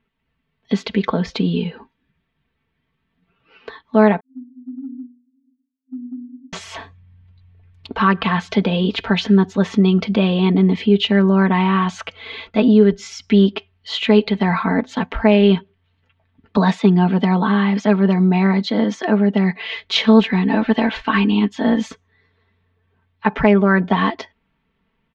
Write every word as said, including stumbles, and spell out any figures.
is to be close to you. Lord, I this podcast today, each person that's listening today and in the future, Lord, I ask that you would speak straight to their hearts. I pray blessing over their lives, over their marriages, over their children, over their finances. I pray, Lord, that